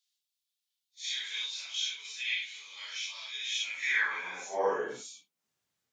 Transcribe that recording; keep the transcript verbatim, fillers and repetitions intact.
Searville Township was named for the large population of deer within its borders.